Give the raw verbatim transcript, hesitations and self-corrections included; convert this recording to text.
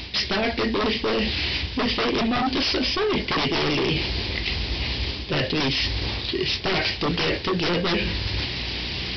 started with the, with the amount of society really that we start to get together.